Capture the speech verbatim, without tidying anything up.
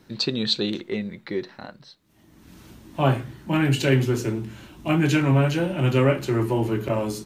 continuously in good hands. Hi, my name's James Lisson. I'm the General Manager and a Director of Volvo Cars.